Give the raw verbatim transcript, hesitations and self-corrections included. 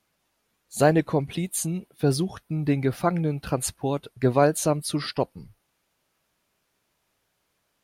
Seine Komplizen versuchten den Gefangenentransport gewaltsam zu stoppen.